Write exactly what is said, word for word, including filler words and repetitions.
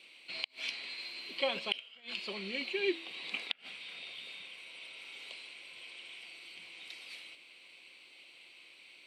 You can't say pants on YouTube.